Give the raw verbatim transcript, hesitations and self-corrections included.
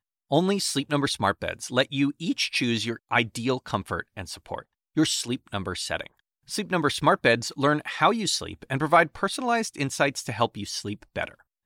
Only Sleep Number smart beds let you each choose your ideal comfort and support, your Sleep Number setting. Sleep Number smart beds learn how you sleep and provide personalized insights to help you sleep better.